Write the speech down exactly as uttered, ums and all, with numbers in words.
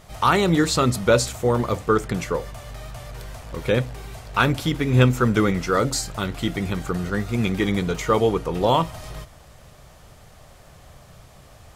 I am your son's best form of birth control. Okay? I'm keeping him from doing drugs. I'm keeping him from drinking and getting into trouble with the law.